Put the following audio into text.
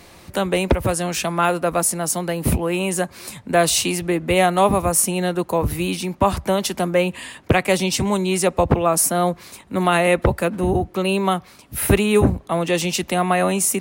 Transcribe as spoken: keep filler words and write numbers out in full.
Também para fazer um chamado da vacinação da influenza, da X B B, a nova vacina do Covid, importante também para que a gente imunize a população numa época do clima frio, onde a gente tem a maior incidência